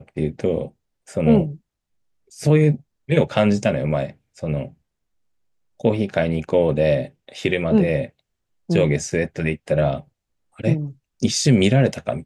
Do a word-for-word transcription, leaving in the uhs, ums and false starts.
っていうと、その、うん。そういう目を感じたのよ、前。その、コーヒー買いに行こうで、昼間うん。でうん。上下スウェットで行ったら、あれうん。一瞬見られたか